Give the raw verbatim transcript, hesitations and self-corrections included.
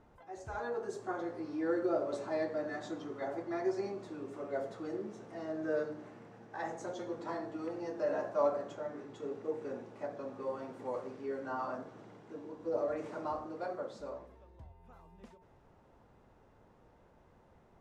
I started with this project a year ago. I was hired by National Geographic magazine to photograph twins, and um, I had such a good time doing it that I thought I turned it into a book and kept on going for a year now, and the book will already come out in November. So.